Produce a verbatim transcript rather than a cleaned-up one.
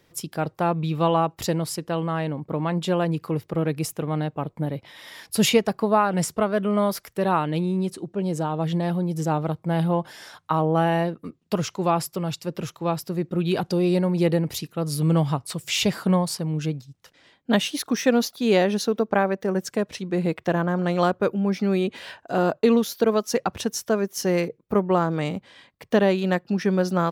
Karta bývala přenositelná jenom pro manžele, nikoliv pro registrované partnery. Což je taková nespravedlnost, která není nic úplně závažného, nic závratného, ale trošku vás to naštve, trošku vás to vyprudí a to je jenom jeden příklad z mnoha, co všechno se může dít. Naší zkušeností je, že jsou to právě ty lidské příběhy, které nám nejlépe umožňují uh, ilustrovat si a představit si problémy, které jinak můžeme znát